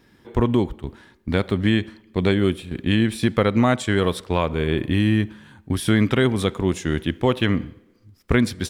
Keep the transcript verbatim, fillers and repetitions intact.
продукту, де тобі подають і всі передматчеві розклади, і усю інтригу закручують, і потім, в принципі,